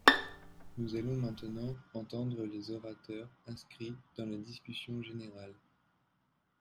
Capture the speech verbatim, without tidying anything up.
Nous allons maintenant entendre les orateurs inscrits dans la discussion générale.